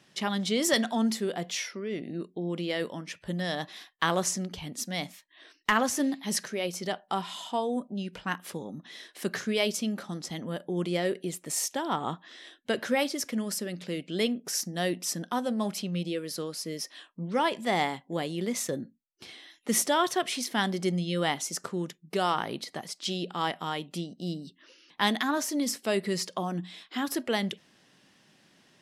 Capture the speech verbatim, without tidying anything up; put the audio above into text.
challenges and onto a true audio entrepreneur, Alison Kent-Smith. Alison has created a, a whole new platform for creating content where audio is the star, but creators can also include links, notes, and other multimedia resources right there where you listen. The startup she's founded in the U S is called Guide, that's G I I D E, and Alison is focused on how to blend